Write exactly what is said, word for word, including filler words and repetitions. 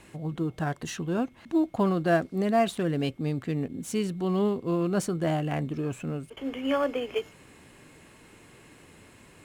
olduğu tartışılıyor. Bu konuda neler söylemek mümkün? Siz bunu nasıl değerlendiriyorsunuz? Bütün dünya devlet